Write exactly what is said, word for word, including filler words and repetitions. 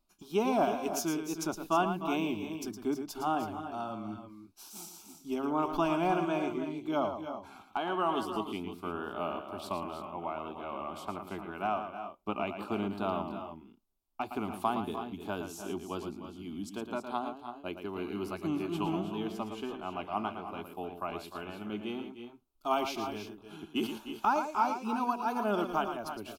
Yeah, it's a it's a fun game. It's a good time. Um, you ever want to play an anime? Here you go. I remember I was looking for uh, Persona a while ago, and I was trying to figure it out, but I couldn't. Um, I couldn't find it because it wasn't used at that time. Like there was, it was like a digital only or some shit. And I'm like, I'm not gonna play full price for an anime game. Oh, I should did. I, I, you know what? I got another podcast pitch